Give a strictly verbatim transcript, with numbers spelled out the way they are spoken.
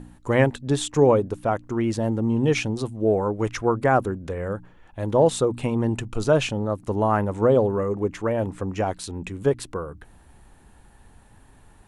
Grant destroyed the factories and the munitions of war which were gathered there, and also came into possession of the line of railroad which ran from Jackson to Vicksburg.